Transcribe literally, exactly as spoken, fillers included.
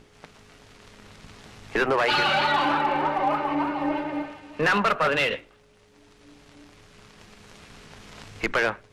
ഇതൊന്ന് വായിക്കാം. നമ്പർ പതിനേഴ്. ഇപ്പോഴോ?